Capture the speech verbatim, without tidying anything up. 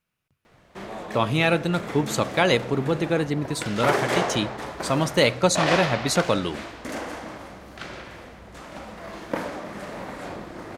ତହିଁ ଆର ଦିନ ଖୁବ୍ ସକାଳେ ପୂର୍ବ ଦିଗରେ ଯେମିତି ସୁନ୍ଦର ଫାଟିଛି, ସମସ୍ତେ ଏକ ସଙ୍ଗରେ ହାବିସ କଲୁ ।